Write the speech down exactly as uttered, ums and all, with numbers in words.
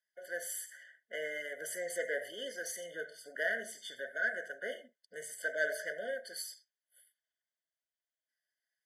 É, você recebe aviso assim, de outros lugares, se tiver vaga também, nesses trabalhos remotos?